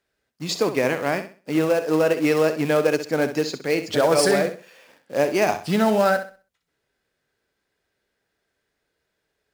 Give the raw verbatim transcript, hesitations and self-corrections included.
You still get it, right? You let let it. You let you know that it's going to dissipate. It's Jealousy. Go away. Uh, yeah. Do you know what?